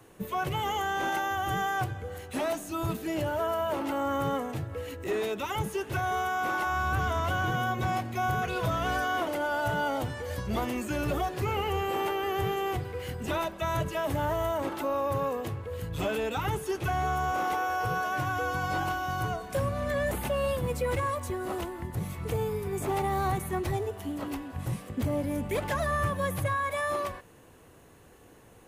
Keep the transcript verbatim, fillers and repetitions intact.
फना है सूफियाना ये दास्तां मैं कारवां मंजिल हो तुम जाता जहां को हर रास्ता तुमसे जुड़ा जो दिल जरा संभल के दर्द का वो सारा